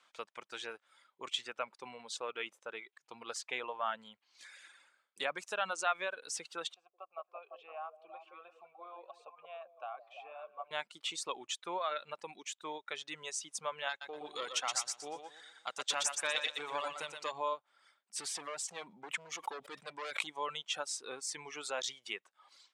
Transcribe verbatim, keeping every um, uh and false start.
protože určitě tam k tomu muselo dojít tady k tomuhle scalování. Já bych teda na závěr se chtěl ještě zeptat na to, že já v tuhle chvíli funguju osobně tak, že mám nějaký číslo účtu a na tom účtu každý měsíc mám nějakou částku a ta částka je ekvivalentem toho, co si vlastně buď můžu koupit, nebo jaký volný čas si můžu zařídit.